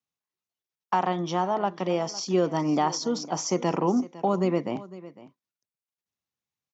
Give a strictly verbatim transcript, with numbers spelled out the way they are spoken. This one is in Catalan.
Arranjada la creació d'enllaços a C D-ROM o D V D.